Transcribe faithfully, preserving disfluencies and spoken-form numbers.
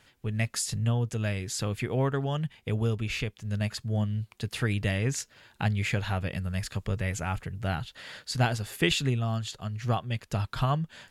with next to no delays. So if you order one, it will be shipped in the next one to three days, and you should have it in the next couple of days after that. So that is officially launched on dropmic dot com.